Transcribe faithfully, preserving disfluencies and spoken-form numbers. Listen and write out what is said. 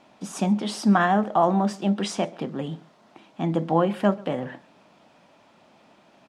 The center smiled almost imperceptibly, and the boy felt better.